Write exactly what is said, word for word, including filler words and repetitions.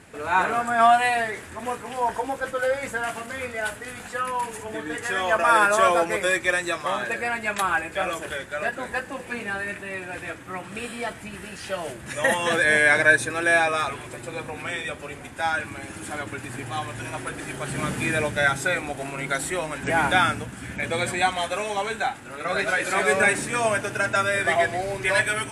Claro. Lo mejor es, ¿cómo, cómo, cómo que tú le dices a la familia? T V Show, como ustedes quieran llamar. ¿no? Show, como ustedes quieran llamar. Como ustedes quieran llamar. Entonces, ¿qué, que, ¿qué, tú, ¿qué tú opinas de, de, de, de Promedia T V Show? No, eh, agradeciéndole a, la, a los muchachos de Promedia por invitarme, tú sabes, participamos, tenemos una participación aquí de lo que hacemos, comunicación, entrevistando. Esto que se llama droga, ¿verdad? Droga, droga y traición. Droga y traición. Esto trata de, de que mundo. tiene que ver con